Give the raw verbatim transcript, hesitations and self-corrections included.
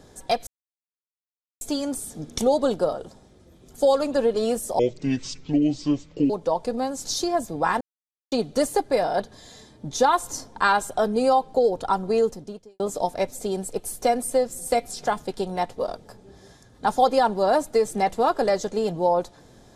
Epstein's global girl. Following the release of the explosive court documents, she has vanished. She disappeared just as a New York court unveiled details of Epstein's extensive sex trafficking network. Now, for the Anwars, this network allegedly involved